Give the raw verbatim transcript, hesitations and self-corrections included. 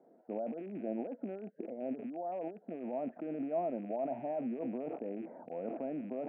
celebrities and listeners. And if you are a listener of On Screen and Beyond and want to have your birthday or a friend's birthday